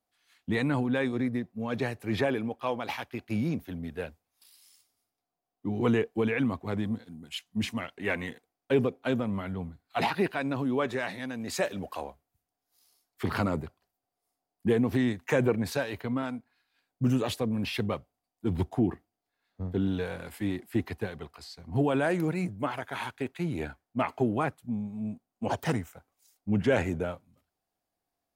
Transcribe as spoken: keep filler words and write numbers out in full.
لأنه لا يريد مواجهة رجال المقاومة الحقيقيين في الميدان. ولعلمك، وهذه مش, مش مع يعني أيضا أيضا معلومة، الحقيقة أنه يواجه أحيانا نساء المقاومة في الخنادق، لأنه في كادر نسائي كمان بجوز أشطر من الشباب الذكور في في في كتائب القسام. هو لا يريد معركة حقيقية مع قوات محترفة مجاهدة